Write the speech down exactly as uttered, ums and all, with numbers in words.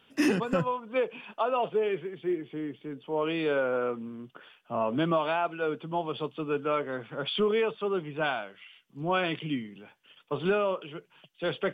Bon, ah non, c'est, c'est, c'est, c'est, c'est une soirée euh, euh, mémorable. Là. Tout le monde va sortir de là avec un, un sourire sur le visage, moi inclus. Là. Parce que là, je, c'est un spectacle.